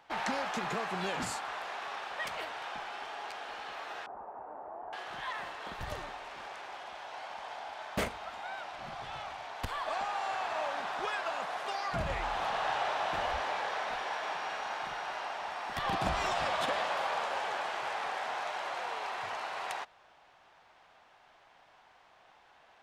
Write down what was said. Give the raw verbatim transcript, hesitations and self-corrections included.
Good can come from this.